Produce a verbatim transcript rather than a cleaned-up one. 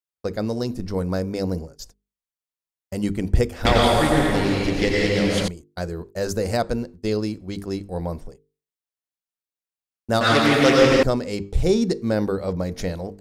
Click on the link to join my mailing list. And you can pick how frequently to get emails from me, either as they happen, daily, weekly, or monthly. Now, if you'd like to become a paid member of my channel,